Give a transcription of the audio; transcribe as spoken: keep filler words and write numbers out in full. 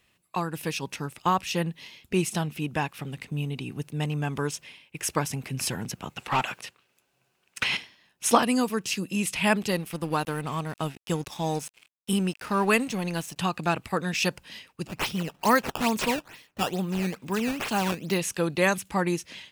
artificial turf option based on feedback from the community, with many members expressing concerns about the product. Sliding over to East Hampton for the weather in honor of Guildhall's Amy Kerwin, joining us to talk about a partnership with the Keene Arts Council that will mean bringing silent disco dance parties